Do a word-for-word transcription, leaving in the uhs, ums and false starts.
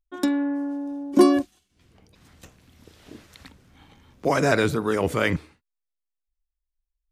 Boy, that is the real thing.